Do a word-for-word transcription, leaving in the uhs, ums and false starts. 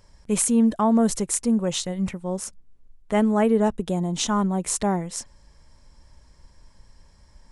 They seemed almost extinguished at intervals, then lighted up again and shone like stars.